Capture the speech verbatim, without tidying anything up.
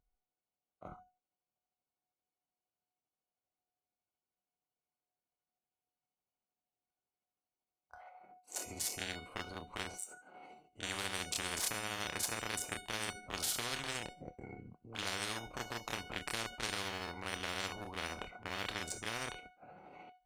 Ah, sí, sí, por supuesto. Y bueno, yo esa, esa receta de pozole eh, la veo un poco complicada, pero me la voy a jugar, me voy a arriesgar